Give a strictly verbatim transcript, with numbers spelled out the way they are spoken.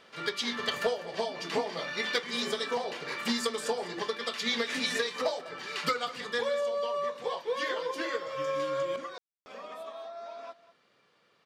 Inte tid att ta form och har du kommer. Inte prise eller compte. Vise le son, mais pendant que ta team écrit ses comptes. De la pire des leçons dans le hip-hop. Yeah, yeah.